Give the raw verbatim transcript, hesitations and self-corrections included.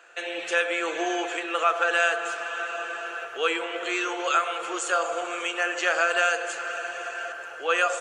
ينتبهوا في الغفلات وينقذوا أنفسهم من الجهالات ويخ